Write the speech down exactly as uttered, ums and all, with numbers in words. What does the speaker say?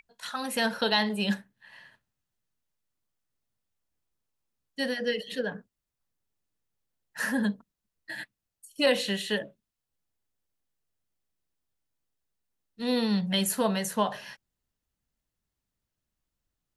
汤先喝干净。对对对，是的，确实是。嗯，没错没错。